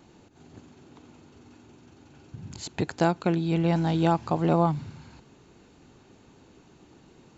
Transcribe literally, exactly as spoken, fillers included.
спектакль елена яковлева